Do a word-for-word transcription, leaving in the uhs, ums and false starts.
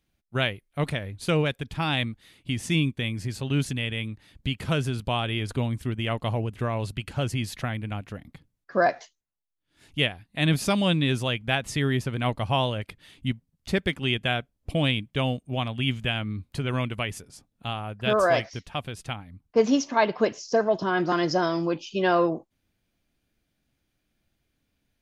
Right. Okay. So at the time he's seeing things, he's hallucinating because his body is going through the alcohol withdrawals because he's trying to not drink. Correct. Yeah. And if someone is like that serious of an alcoholic, you typically at that point don't want to leave them to their own devices. Uh, that's Correct. Like the toughest time. Because he's tried to quit several times on his own, which, you know,